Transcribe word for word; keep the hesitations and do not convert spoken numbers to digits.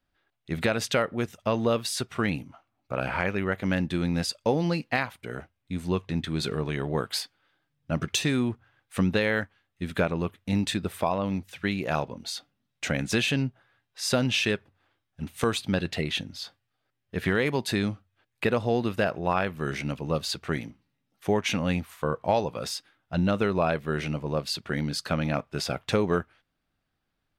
You've got to start with A Love Supreme, but I highly recommend doing this only after you've looked into his earlier works. Number two, from there, you've got to look into the following three albums: Transition, Sonship, and First Meditations. If you're able to, get a hold of that live version of A Love Supreme. Fortunately for all of us, another live version of A Love Supreme is coming out this October.